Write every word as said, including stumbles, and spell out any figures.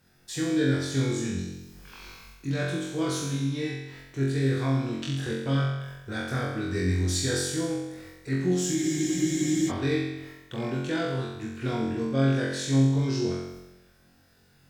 des Nations Unies. Il a toutefois souligné que Téhéran ne quitterait pas la table des négociations et poursuivrait dans le cadre du plan global d'action conjoint.